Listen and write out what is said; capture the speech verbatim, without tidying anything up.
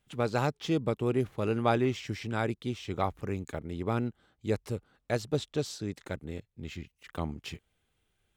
وَضاحَت چھِ بطورِ پھٔہلن والہِ ششہٕ نارِ کہِ شِگافہٕ رنگہِ کرنہٕ یِوان، یَتھ ایسبسٹس سۭتۍ کرنہٕ نِش کم چھِ ۔